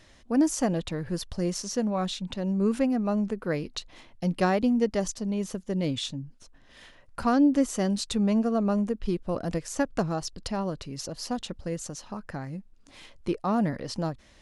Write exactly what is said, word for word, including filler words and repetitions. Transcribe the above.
When a senator whose place is in Washington, moving among the great and guiding the destinies of the nations, condescends to mingle among the people and accept the hospitalities of such a place as Hawkeye, the honor is not